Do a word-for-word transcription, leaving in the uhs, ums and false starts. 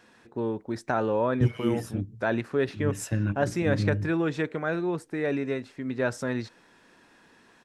com, com o Stallone, foi um, Isso, um- ali foi, acho que, eu- mercenários assim, acho que a também. trilogia que eu mais gostei ali, né, de filme de ação, ele